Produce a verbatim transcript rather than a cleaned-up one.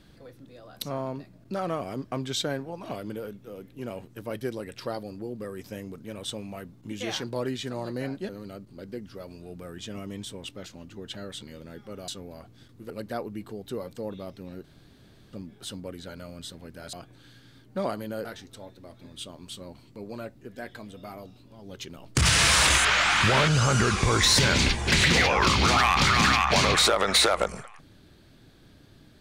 away from V L S? Um, no, no. I'm I'm just saying. Well, no. I mean, uh, uh, you know, if I did like a Traveling Wilbury thing with you know some of my musician yeah. buddies, you know Something what I mean? Like yeah. I mean, I, I dig Traveling Wilburys. You know what I mean? Saw a special on George Harrison the other night, but uh, so uh, like that would be cool too. I've thought about doing it. Some some buddies I know and stuff like that. Uh, no, I mean I actually talked about doing something. So, but when I, if that comes about, I'll I'll let you know. One hundred percent pure rock. one oh seven point seven.